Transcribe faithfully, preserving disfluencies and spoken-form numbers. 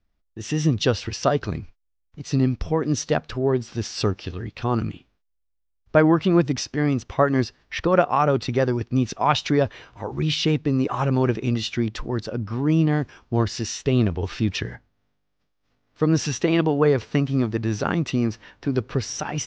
This isn't just recycling. It's an important step towards the circular economy. By working with experienced partners, Škoda Auto together with Neats Austria are reshaping the automotive industry towards a greener, more sustainable future. From the sustainable way of thinking of the design teams to the precise